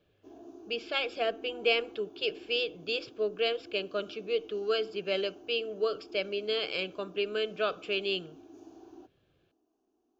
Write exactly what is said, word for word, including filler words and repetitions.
Besides helping them to keep fit, these programs can contribute towards developing work stamina and complement job training.